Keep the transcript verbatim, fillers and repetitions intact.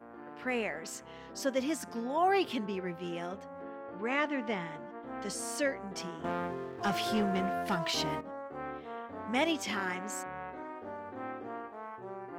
prayers so that His glory can be revealed rather than the certainty of human function. Many times,